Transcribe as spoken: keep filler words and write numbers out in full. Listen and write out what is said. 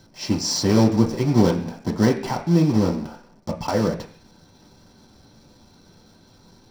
She sailed with England, the great Captain England, the pirate.